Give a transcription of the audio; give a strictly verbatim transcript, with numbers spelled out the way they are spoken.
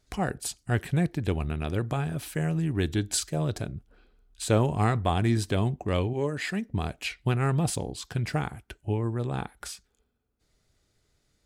parts are connected to one another by a fairly rigid skeleton, so our bodies don't grow or shrink much when our muscles contract or relax.